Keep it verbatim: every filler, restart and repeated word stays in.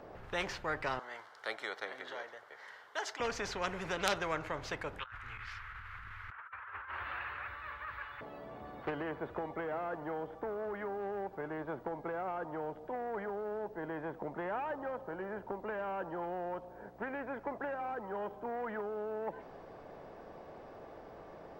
Thanks for coming. Thank you, thank I you. Enjoyed it. Let's close this one with another one from Sikot News. Felices cumpleaños tuyo, felices cumpleaños tuyo, felices cumpleaños, felices cumpleaños, felices cumpleaños tuyo.